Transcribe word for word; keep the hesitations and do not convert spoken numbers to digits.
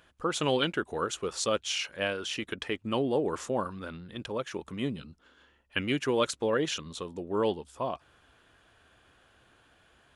personal intercourse with such as she could take no lower form than intellectual communion, and mutual explorations of the world of thought.